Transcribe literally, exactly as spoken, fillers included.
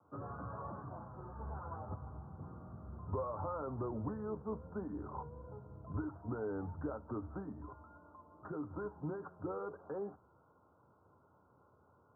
Behind the wheels of steel, this man's got the feel, 'cause this next stud ain't